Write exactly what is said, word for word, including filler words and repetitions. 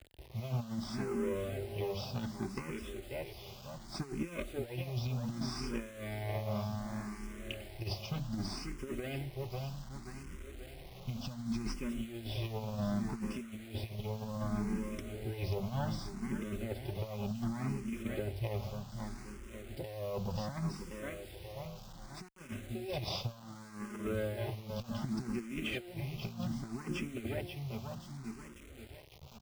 So, uh, so yeah, we're using this, uh, this trick, this program, program, you can just can use your, uh, continue using your uh, Razer mouse. You don't have to buy a new one if you don't have uh, the funds. So yes, uh, the video, thank you for watching, the watching, the watching, the watching.